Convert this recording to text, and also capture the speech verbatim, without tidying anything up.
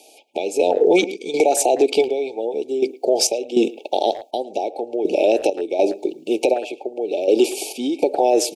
Mas é um engraçado que o meu irmão, ele consegue andar com mulher, tá ligado? Interagir com mulher. Ele fica com as